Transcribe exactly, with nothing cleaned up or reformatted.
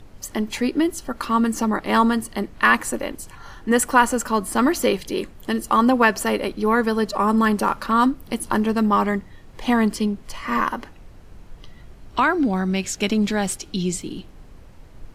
and treatments for common summer ailments and accidents. And this class is called Summer Safety, and it's on the website at your village online dot com. It's under the Modern Parenting tab. Armoire makes getting dressed easy.